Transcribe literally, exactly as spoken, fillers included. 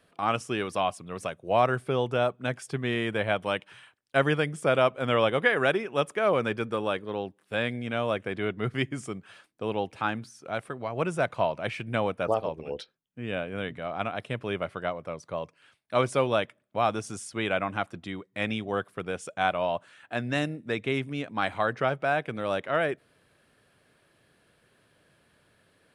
honestly, it was awesome. There was like water filled up next to me. They had like everything set up and they were like, okay, ready, let's go. And they did the like little thing, you know, like they do in movies, and the little times. I forgot, what is that called? I should know what that's Lava called. Board. Yeah, there you go. I don't, I can't believe I forgot what that was called. I was so like, wow, this is sweet. I don't have to do any work for this at all. And then they gave me my hard drive back and they're like, all right,